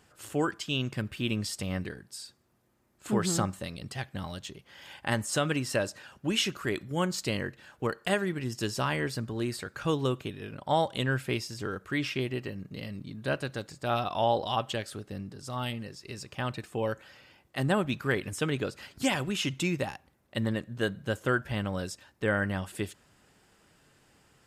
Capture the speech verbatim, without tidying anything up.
fourteen competing standards for mm-hmm. something in technology. And somebody says, we should create one standard where everybody's desires and beliefs are co-located and all interfaces are appreciated and, and da, da, da, da, da, all objects within design is, is accounted for. And that would be great. And somebody goes, yeah, we should do that. And then it, the, the third panel is, there are now fifty